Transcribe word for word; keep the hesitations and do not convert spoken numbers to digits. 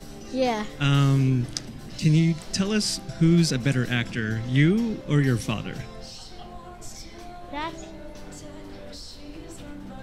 Yeah. Um, can you tell us who's a better actor, you or your father? That's